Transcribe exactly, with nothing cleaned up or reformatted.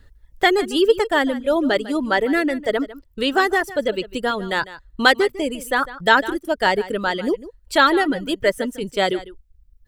తన జీవితకాలంలో మరియు మరణానంతరం వివాదాస్పద వ్యక్తిగా ఉన్న మదర్ తెరీసా దాతృత్వ కార్యక్రమాలను చాలా మంది ప్రశంసించారు.